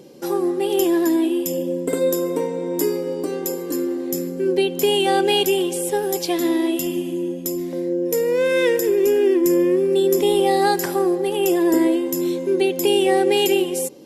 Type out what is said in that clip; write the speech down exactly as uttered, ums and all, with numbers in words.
बिटिया मेरी सो जाए, नींदिया आँखों में आए, बिटिया मेरी